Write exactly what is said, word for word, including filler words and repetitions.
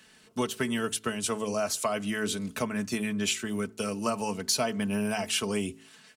what's been your experience over the last five years and coming into the industry with the level of excitement and actually